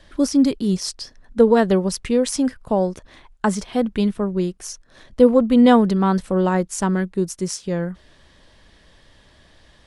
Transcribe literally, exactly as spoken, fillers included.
It was in the east. The weather was piercing cold, as it had been for weeks. There would be no demand for light summer goods this year.